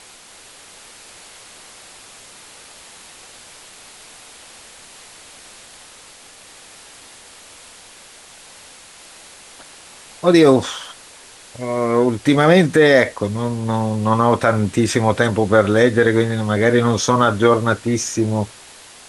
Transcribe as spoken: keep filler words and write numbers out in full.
Oddio, eh, ultimamente ecco, non, non- non ho tantissimo tempo per leggere, quindi magari non sono aggiornatissimo